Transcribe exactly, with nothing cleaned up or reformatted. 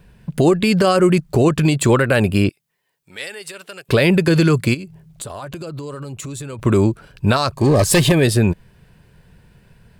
పోటీదారుడి కోటుని చూడటానికి మేనేజర్ తన క్లయింట్ గదిలోకి చాటుగా దూరడం చూసినప్పుడు నాకు అసహ్యమేసింది.